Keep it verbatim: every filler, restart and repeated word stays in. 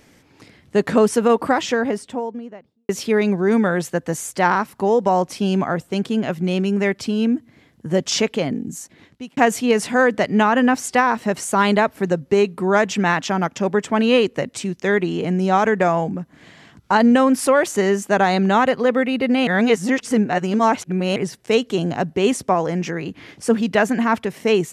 The Kosovo Crusher has told me that he is hearing rumors that the staff goalball team are thinking of naming their team the Chickens, because he has heard that not enough staff have signed up for the big grudge match on October twenty-eighth at two thirty in the Otterdome. Unknown sources that I am not at liberty to name is faking a baseball injury so he doesn't have to face